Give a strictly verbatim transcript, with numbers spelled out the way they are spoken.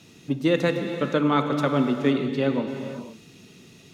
ɓe jeetati total ma ko caɓanɗe joyi e jeegom